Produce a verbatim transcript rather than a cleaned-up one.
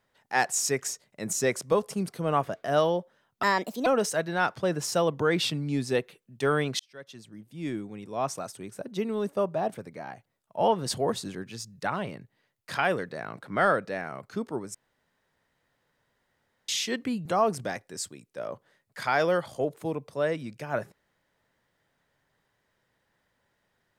at six and six. Both teams coming off a L. Um, if you noticed, I did not play the celebration music during Stretch's review when he lost last week. So I genuinely felt bad for the guy. All of his horses are just dying. Kyler down, Kamara down, Cooper was... Should be dogs back this week, though. Kyler, hopeful to play. You got to...